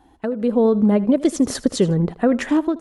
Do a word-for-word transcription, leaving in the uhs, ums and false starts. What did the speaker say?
I would behold magnificent Switzerland. I would travel